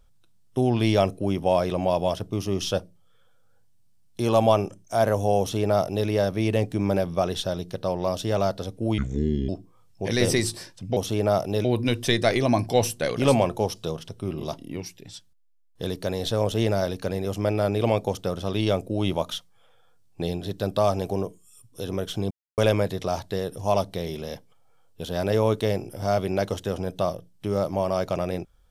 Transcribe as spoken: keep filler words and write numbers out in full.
tule liian kuivaa ilmaa, vaan se pysyy se ilman R H siinä neljä ja viidenkymmenen välissä, eli ollaan siellä, että se kuivuu. Eli siis puhut siinä nel... nyt siitä ilman kosteudesta. Ilman kosteudesta, kyllä. Justiinsa. Eli niin se on siinä, eli niin jos mennään ilman kosteudessa liian kuivaksi, niin sitten taas niin kun esimerkiksi niin elementit lähtee halkeilee. Ja sehän ei oikein häävin näköistä, jos niitä työmaan aikana niin